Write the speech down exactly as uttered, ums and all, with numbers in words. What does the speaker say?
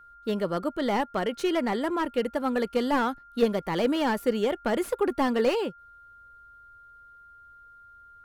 எங்க வகுப்புல பரீட்சைல நல்ல மார்க் எடுத்தவங்களுக்கெல்லாம் எங்க தலைமை ஆசிரியர் பரிசு குடுத்தாங்களே...